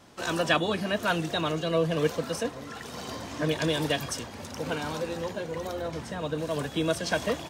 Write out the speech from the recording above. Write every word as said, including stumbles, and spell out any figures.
আমরা যাবো ওইখানে ত্রাণ দিতে, মানুষজন ওখানে ওয়েট করতেছে। আমি আমি আমি দেখাচ্ছি ওখানে আমাদের এই নৌকায় গরু মাল নেওয়া হচ্ছে, আমাদের মোটামুটি টিম আছে সাথে।